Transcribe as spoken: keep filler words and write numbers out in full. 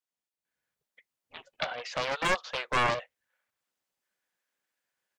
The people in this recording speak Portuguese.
Ah, isso aí eu não sei qual é.